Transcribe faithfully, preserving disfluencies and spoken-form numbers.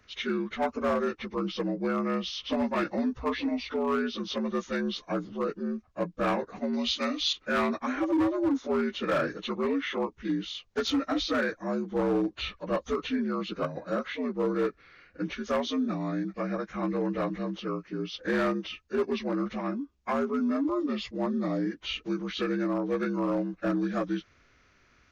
to talk about it, to bring some awareness, some of my own personal stories, and some of the things I've written about homelessness. And I have another one for you today. It's a really short piece. It's an essay I wrote about thirteen years ago. I actually wrote it in two thousand nine. I had a condo in downtown Syracuse, and it was wintertime. I remember this one night, we were sitting in our living room, and we had these